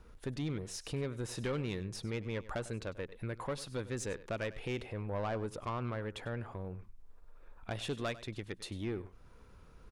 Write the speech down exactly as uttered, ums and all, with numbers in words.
Phodemus, king of the Sidonians, made me a present of it in the course of a visit that I paid him while I was on my return home. I should like to give it to you."